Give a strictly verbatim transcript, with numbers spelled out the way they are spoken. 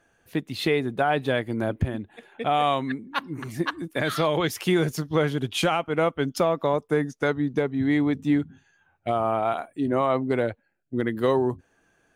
Fifty Shades of Dijak in that pen. Um, as always, Keela, it's a pleasure to chop it up and talk all things W W E with you. Uh, you know, I'm gonna I'm gonna go